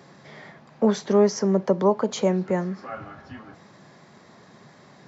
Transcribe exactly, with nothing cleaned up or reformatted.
устройство мотоблока champion